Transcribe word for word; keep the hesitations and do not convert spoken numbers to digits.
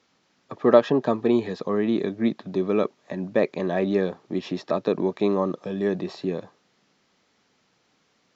A production company has already agreed to develop and back an idea which he started working on earlier this year